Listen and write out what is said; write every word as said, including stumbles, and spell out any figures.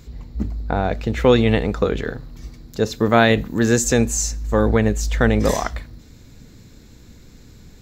uh, control unit enclosure, just to provide resistance for when it's turning the lock.